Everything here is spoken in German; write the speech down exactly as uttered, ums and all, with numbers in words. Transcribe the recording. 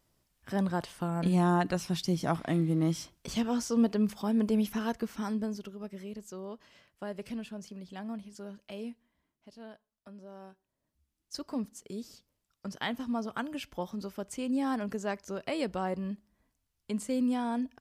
Rennrad fahren. Ja, das verstehe ich auch irgendwie nicht. Ich habe auch so mit dem Freund, mit dem ich Fahrrad gefahren bin, so drüber geredet, so, weil wir kennen uns schon ziemlich lange und ich habe so gedacht, ey, hätte unser Zukunfts-Ich uns einfach mal so angesprochen, so vor zehn Jahren und gesagt so, ey, ihr beiden, in zehn Jahren